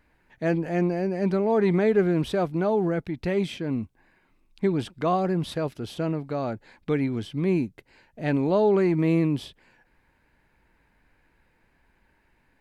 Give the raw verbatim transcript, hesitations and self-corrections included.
And, and, and, and the Lord, He made of Himself no reputation. He was God Himself, the Son of God, but He was meek. And lowly means